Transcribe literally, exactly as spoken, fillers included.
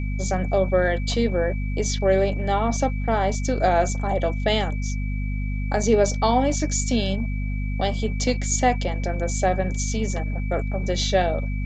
As an overachiever, it's really no surprise to us Idol fans, as he was only sixteen when he took second on the seventh season of the show.